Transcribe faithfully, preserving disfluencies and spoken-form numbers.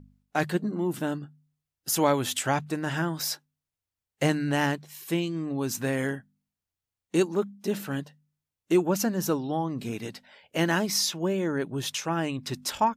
I couldn't move them, so I was trapped in the house. And that thing was there. It looked different. It wasn't as elongated, and I swear it was trying to talk